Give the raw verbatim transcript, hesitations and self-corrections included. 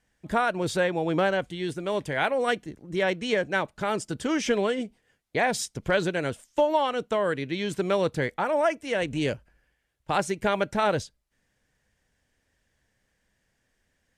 Cotton was saying, well, we might have to use the military. I don't like the, the idea. Now, constitutionally, yes, the president has full-on authority to use the military. I don't like the idea. Posse comitatus.